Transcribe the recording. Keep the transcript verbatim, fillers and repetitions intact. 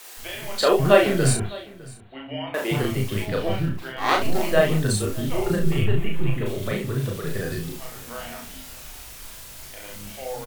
சவுக்காய் என்ற சொல் வேகத்தை குறிக்கவும் ஆதிபுரிதா என்ற சொல் மோதுதல் வேகத்தை குறிக்கவும் பயன்படுத்தப்படுகிறது.